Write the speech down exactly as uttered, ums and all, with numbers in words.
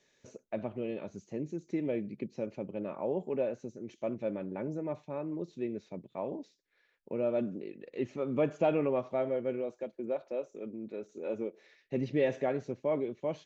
einfach nur in den Assistenzsystemen, weil die gibt es ja im Verbrenner auch, oder ist das entspannt, weil man langsamer fahren muss wegen des Verbrauchs? Oder weil, ich wollte es da nur noch mal fragen, weil, weil du das gerade gesagt hast. Und das, also hätte ich mir erst gar nicht so vorge- vorstellen